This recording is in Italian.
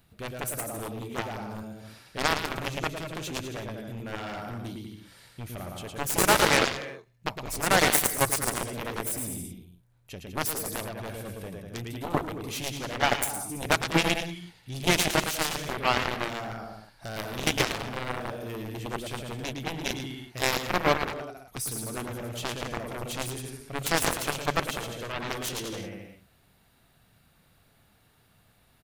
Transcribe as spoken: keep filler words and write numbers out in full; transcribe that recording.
pianta stabile di Cannes e l'altro circa in, in B, in Francia. Considerate che no, considerate che queste cose sono dei ragazzini, cioè di questo stiamo parlando ventidue venticinque ragazzi, quindi da qui il dieci per cento va in Liga, il dieci per cento in B, quindi proprio questo è il modello francese, francese, francese al cento per cento va alle